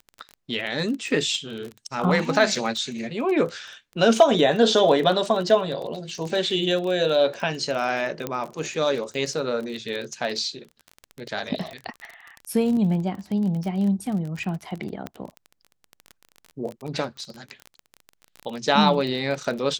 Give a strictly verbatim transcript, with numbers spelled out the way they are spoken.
盐确实啊，我也不太喜欢吃盐，因为有能放盐的时候，我一般都放酱油了，除非是一些为了看起来，对吧？不需要有黑色的那些菜系，就加点盐。所以你们家，所以你们家用酱油烧菜比较多。我们酱油烧菜比较多。我们家我已经很多时